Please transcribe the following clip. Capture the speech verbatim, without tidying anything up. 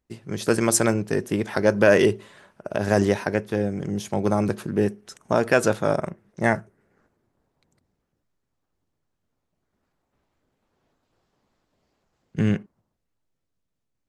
مش لازم مثلا ت- تجيب حاجات بقى ايه غالية، حاجات مش موجودة عندك في البيت وهكذا. ف يعني مم.